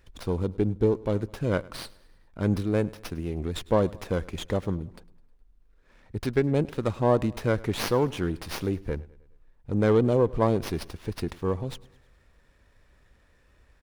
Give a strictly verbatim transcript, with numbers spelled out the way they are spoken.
capital had been built by the Turks and lent to the English by the Turkish government. It had been meant for the hardy Turkish soldiery to sleep in, and there were no appliances to fit it for a hospital.